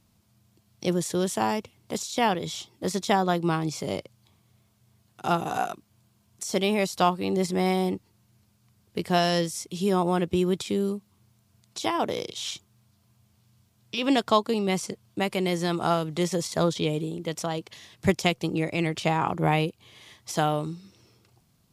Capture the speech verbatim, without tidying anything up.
It was suicide? That's childish. That's a childlike mindset. Uh, sitting here stalking this man because he don't want to be with you, childish. Even the coping mes- mechanism of disassociating, that's like protecting your inner child, right? So